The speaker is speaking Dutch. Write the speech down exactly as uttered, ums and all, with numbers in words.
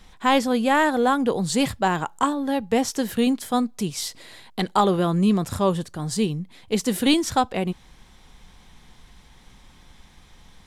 Hij is al jarenlang de onzichtbare allerbeste vriend van Ties. En alhoewel niemand Goos het kan zien, is de vriendschap er niet.